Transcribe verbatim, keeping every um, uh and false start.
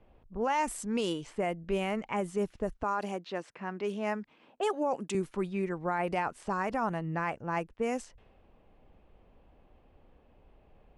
"Bless me," said Ben, as if the thought had just come to him. "It won't do for you to ride outside on a night like this.